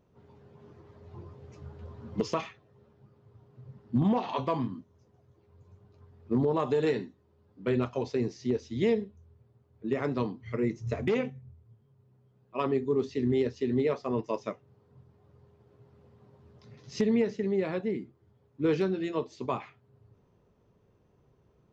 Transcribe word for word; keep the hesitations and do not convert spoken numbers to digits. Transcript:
بصح معظم المناضلين بين قوسين السياسيين اللي عندهم حرية التعبير راهم يقولوا سلمية سلمية وسننتصر. سلمية سلمية هذه لو جون اللي نوض الصباح